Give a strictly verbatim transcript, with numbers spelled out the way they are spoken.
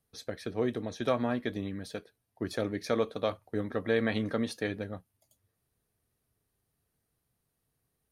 peaksid hoiduma südamehaiged inimesed, kuid seal võiks jalutada, kui on probleeme hingamisteedega.